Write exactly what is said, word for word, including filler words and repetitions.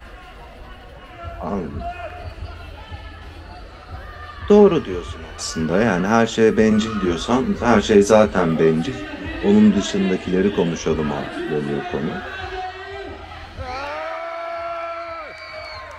Anladım. Doğru diyorsun aslında. Yani her şeye bencil diyorsan her şey zaten bencil. Onun dışındakileri konuşalım artık dönüyor konu.